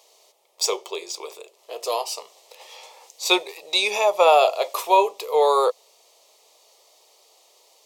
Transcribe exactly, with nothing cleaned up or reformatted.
so pleased with it. That's awesome. So do you have a, a quote or